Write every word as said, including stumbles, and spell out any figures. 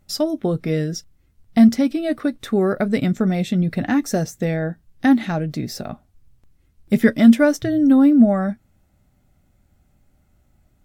Soulbook is, and taking a quick tour of the information you can access there and how to do so. If you're interested in knowing more,